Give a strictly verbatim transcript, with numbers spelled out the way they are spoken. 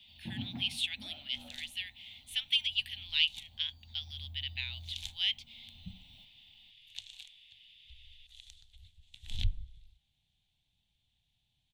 currently struggling with, or is there something that you can lighten up a little bit about? What